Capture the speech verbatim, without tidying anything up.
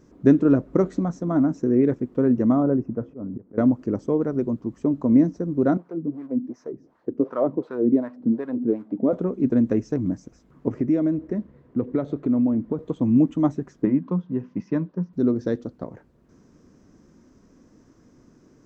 Dentro de las próximas semanas se deberá efectuar el llamado a la licitación y esperamos que las obras de construcción comiencen durante el dos mil veintiséis. Estos trabajos se deberían extender entre veinticuatro y treinta y seis meses. Objetivamente, los plazos que nos hemos impuesto son mucho más expeditos y eficientes de lo que se ha hecho hasta ahora.